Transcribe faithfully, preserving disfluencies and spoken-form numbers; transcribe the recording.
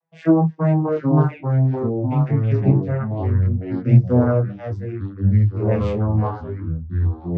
Short framework modeling in computing terms. Big Dog has a relational model.